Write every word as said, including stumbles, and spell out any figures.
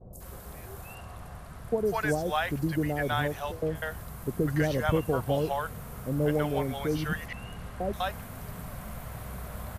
What it's, what it's like, like to be, to be denied, denied health care because, because you have, you have a purple heart, heart and no, and one, no one will insure you. Like,